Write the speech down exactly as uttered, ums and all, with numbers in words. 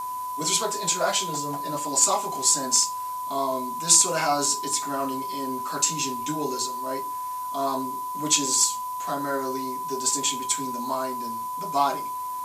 With respect to interactionism in a philosophical sense, um, this sort of has its grounding in Cartesian dualism, right? Um, which is primarily the distinction between the mind and the body.